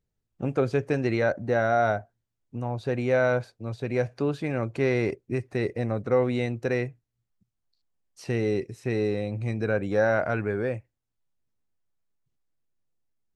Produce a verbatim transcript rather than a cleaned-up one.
Entonces tendría, ya no serías, no serías tú, sino que este, en otro vientre se, se engendraría al bebé.